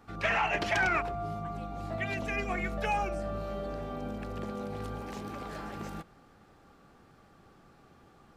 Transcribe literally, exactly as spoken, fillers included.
Get on the counter! Can you see what you've done?